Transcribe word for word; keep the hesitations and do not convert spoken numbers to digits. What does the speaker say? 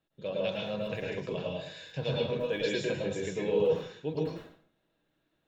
がなくなったりとか高くなったりしてたんですけど、僕